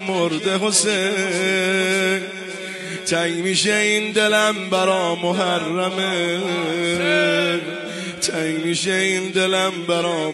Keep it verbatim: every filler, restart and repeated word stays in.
مرده حسین تنگ میشه این دلم برا محرمه تنگ میشه این دلم برا